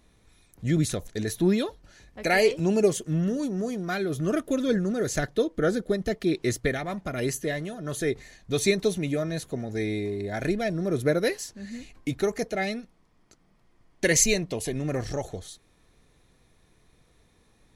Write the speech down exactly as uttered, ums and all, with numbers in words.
Ubisoft, el estudio, okay. trae números muy, muy malos. No recuerdo el número exacto, pero haz de cuenta que esperaban para este año, no sé, doscientos millones como de arriba en números verdes. Uh-huh. Y creo que traen trescientos en números rojos.